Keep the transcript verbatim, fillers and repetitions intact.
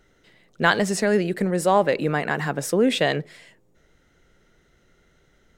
Not necessarily that you can resolve it. You might not have a solution.